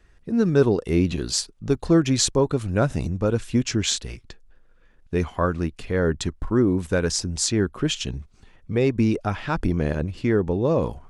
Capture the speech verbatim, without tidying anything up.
In the Middle Ages, the clergy spoke of nothing but a future state. They hardly cared to prove that a sincere Christian may be a happy man here below,